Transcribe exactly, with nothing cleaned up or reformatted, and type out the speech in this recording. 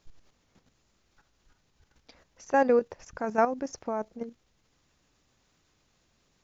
салют сказал бесплатный